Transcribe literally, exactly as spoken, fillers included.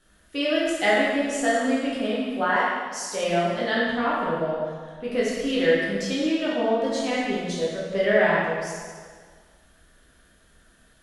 Felix, everything suddenly became flat, stale, and unprofitable because Peter continued to hold the championship of bitter apples.